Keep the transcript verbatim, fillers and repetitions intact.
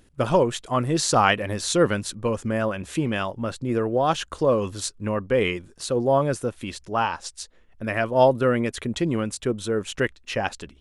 The host, on his side, and his servants, both male and female, must neither wash clothes nor bathe, so long as the feast lasts, and they have all during its continuance to observe strict chastity.